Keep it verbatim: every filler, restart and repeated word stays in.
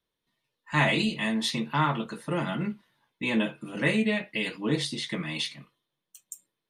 Hy en syn aadlike freonen wiene wrede egoïstyske minsken.